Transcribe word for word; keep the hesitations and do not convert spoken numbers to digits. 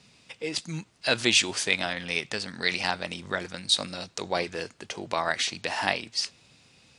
It's a visual thing only. It doesn't really have any relevance on the, the way the, the toolbar actually behaves.